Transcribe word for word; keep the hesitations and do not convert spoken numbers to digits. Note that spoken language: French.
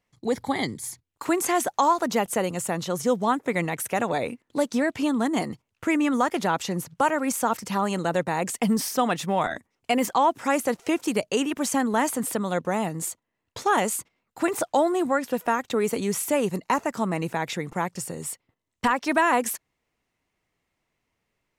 with Quince. Quince has all the jet-setting essentials you'll want for your next getaway, like European linen, premium luggage options, buttery soft Italian leather bags, and so much more. And is all priced at fifty to eighty percent less than similar brands. Plus, Quince only works with factories that use safe and ethical manufacturing practices. Pack your bags